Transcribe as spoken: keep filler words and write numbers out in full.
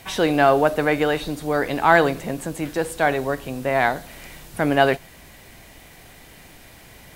actually know what the regulations were in Arlington, since he just started working there from another